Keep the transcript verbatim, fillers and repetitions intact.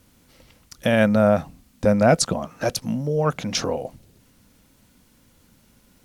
And uh, then that's gone. That's more control.